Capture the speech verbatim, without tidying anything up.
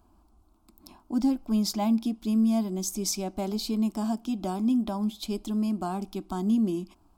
उधर क्वींसलैंड की premiere anaesthesia पेलेशे ने कहा कि डार्लिंग डाउन्स क्षेत्र में बाढ़ के पानी में